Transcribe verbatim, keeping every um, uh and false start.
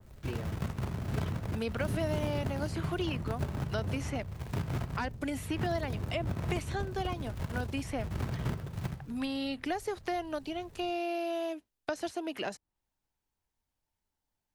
Mi profe de negocios jurídicos nos dice, al principio del año, empezando el año, nos dice, mi clase ustedes no tienen que pasarse en mi clase.